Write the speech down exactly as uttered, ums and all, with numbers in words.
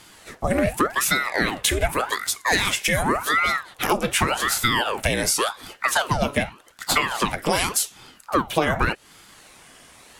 When I first saw our two different things, I asked Jeremy how the choices feel in fantasy. Let's have a look at some at a glance. The player